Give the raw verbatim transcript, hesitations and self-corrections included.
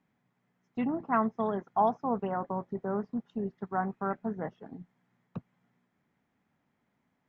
Student council is also available to those who choose to run for a position.